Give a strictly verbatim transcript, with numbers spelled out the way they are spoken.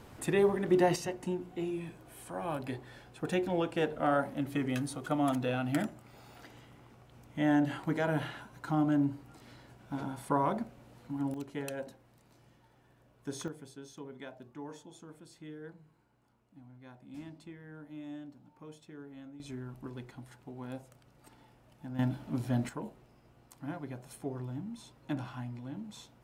Today we're going to be dissecting a frog. So we're taking a look at our amphibians, so come on down here. And we got a, a common uh, frog. We're going to look at the surfaces. So we've got the dorsal surface here, and we've got the anterior end and the posterior end. These you're really comfortable with. And then ventral. All right, we got the forelimbs and the hind limbs.